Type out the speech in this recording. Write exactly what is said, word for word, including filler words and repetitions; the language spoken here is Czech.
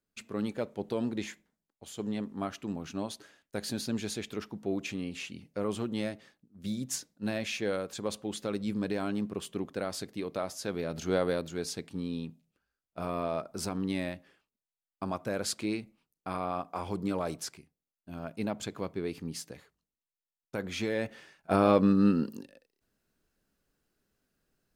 pronikat potom, když osobně máš tu možnost, tak si myslím, že jsi trošku poučenější. Rozhodně víc než třeba spousta lidí v mediálním prostoru, která se k té otázce vyjadřuje a vyjadřuje se k ní uh, za mě amatérsky a, a hodně laicky. Uh, I na překvapivých místech. Takže um,